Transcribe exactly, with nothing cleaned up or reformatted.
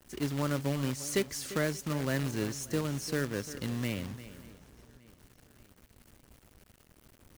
is one of only six Fresnel lenses still in service in Maine.